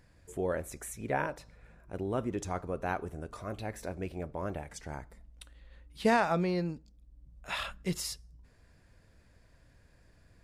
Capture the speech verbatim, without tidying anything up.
for and succeed at. I'd love you to talk about that within the context of making a Bondax track. Yeah, I mean, it's